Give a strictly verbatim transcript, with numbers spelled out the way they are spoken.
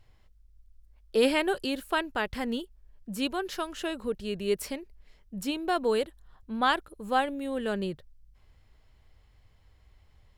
এ হেন ইরফান পাঠানই জীবন সংশয় ঘটিয়ে দিয়েছেন জিম্বাবোয়ের মার্ক ভারমিউলনের